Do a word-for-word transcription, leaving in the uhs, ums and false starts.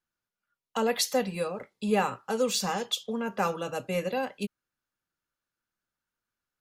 A l'exterior hi ha adossats una taula de pedra i